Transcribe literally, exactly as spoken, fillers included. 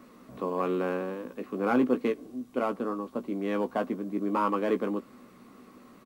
Al, ai funerali, perché tra l'altro erano stati i miei avvocati per dirmi ma magari per